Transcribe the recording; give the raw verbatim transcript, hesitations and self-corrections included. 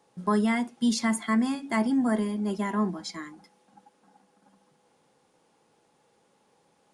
باید بیش از همه در این باره نگران باشند.